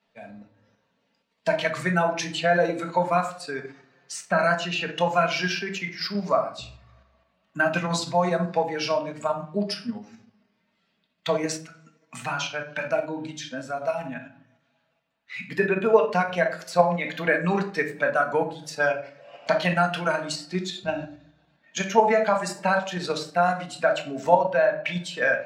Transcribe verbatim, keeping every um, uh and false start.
Tak jak wy, nauczyciele i wychowawcy, staracie się towarzyszyć i czuwać nad rozwojem powierzonych wam uczniów. To jest wasze pedagogiczne zadanie. Gdyby było tak, jak chcą niektóre nurty w pedagogice, takie naturalistyczne, że człowieka wystarczy zostawić, dać mu wodę, picie,